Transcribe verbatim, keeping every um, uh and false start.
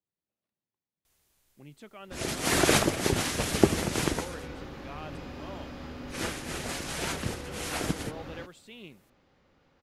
When he took on the authorities of God's realm, that was the world had ever seen.